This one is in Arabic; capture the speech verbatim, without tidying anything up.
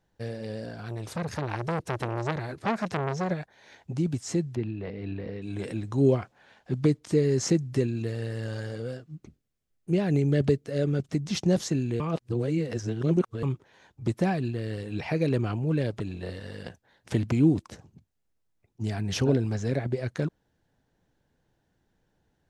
آآ عن الفرخة العادية بتاعة المزارع، فرخة المزارع دي بتسد ال ال ال الجوع، بتسد ال يعني ما بت ما بتديش نفس الدوائية الغام بتاع ال- الحاجة اللي معمولة بال في البيوت. يعني شغل المزارع بيأكل